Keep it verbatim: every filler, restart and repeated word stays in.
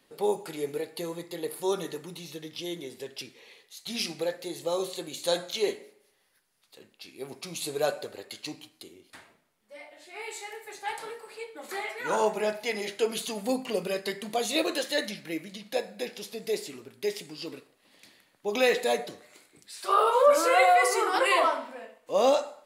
Pokrijem, brate, ove telefone, da bude iznenađenje, znači, stižu, brate, zvao sam i sad će. Znači, evo, čuju se vrata, brate, čutite. Ej, šerife, šta je toliko hitno? Jo, brate, nešto mi se uvuklo, brate, tu pazi, nema da sediš, bre, vidi tad nešto se desilo, bre, desi božo, brate. Pogledaj, šta je to? Što? Šerife, si normalan, bre. A?